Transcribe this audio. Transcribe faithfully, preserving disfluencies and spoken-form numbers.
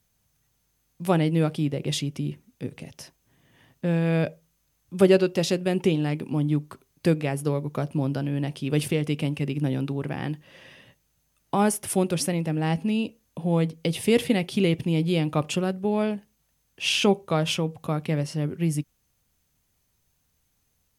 van egy nő, aki idegesíti őket. Ö, vagy adott esetben tényleg mondjuk töggáz dolgokat mond a nő neki, vagy féltékenykedik nagyon durván. Azt fontos szerintem látni, hogy egy férfinek kilépni egy ilyen kapcsolatból sokkal-sokkal kevesebb rizik.